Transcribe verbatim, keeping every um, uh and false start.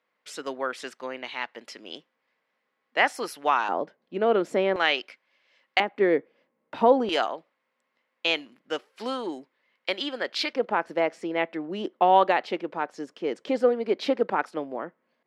so the worst is going to happen to me. That's what's wild. You know what I'm saying? Like, after polio and the flu and even the chickenpox vaccine, after we all got chickenpox as kids, kids don't even get chickenpox no more.